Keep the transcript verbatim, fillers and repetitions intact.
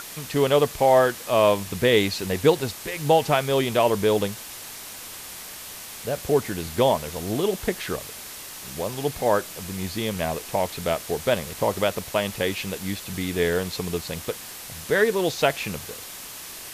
to another part of the base, and they built this big multi-million dollar building. That portrait is gone. There's a little picture of it. One little part of the museum now that talks about Fort Benning. They talk about the plantation that used to be there and some of those things, but a very little section of this.